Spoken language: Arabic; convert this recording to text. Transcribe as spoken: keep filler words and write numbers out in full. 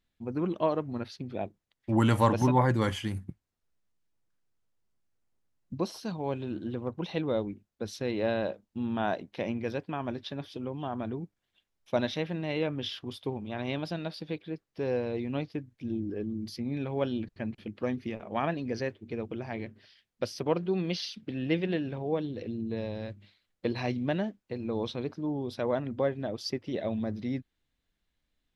ما دول اقرب منافسين فعلا. بس وليفربول واحد وعشرين. بص، هو ال- ليفربول حلو قوي، بس هي ما كانجازات ما عملتش نفس اللي هم عملوه. فانا شايف ان هي مش وسطهم. يعني هي مثلا نفس فكره آه، يونايتد ال- السنين اللي هو اللي كان في البرايم فيها وعمل انجازات وكده وكل حاجه، بس برضو مش بالليفل اللي هو ال ال الهيمنه اللي وصلت له سواء البايرن او السيتي او مدريد.